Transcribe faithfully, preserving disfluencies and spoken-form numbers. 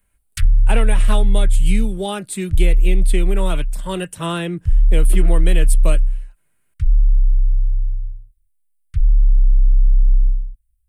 I don't know how much you want to get into. We don't have a ton of time, you know, a few more minutes, but